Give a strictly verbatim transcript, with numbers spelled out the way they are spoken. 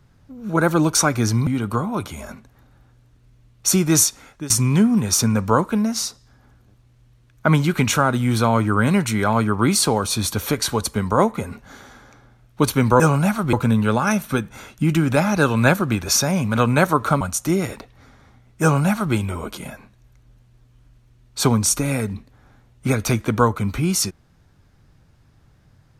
whatever looks like is you to grow again. See, this, this newness in the brokenness, I mean, you can try to use all your energy, all your resources to fix what's been broken. What's been broken, it'll never be broken in your life, but you do that, it'll never be the same. It'll never come once did. It'll never be new again. So instead, you got to take the broken pieces